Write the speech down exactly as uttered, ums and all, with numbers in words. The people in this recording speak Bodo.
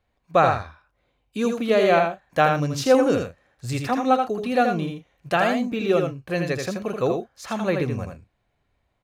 बा! इउ पि आइआ दान मोनसेयावनो जिथाम लाख कौटि रांनि दाइन बिलियन ट्रेन्जेक्सनफोरखौ सामलायदोंमोन।